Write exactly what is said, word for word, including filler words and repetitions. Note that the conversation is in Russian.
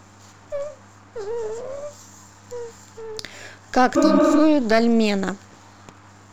как танцуют дольмена